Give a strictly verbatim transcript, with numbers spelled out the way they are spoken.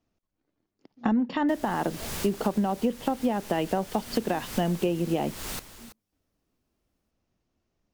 Amcan y bardd yw cofnodi'r profiadau fel ffotograff mewn geiriau.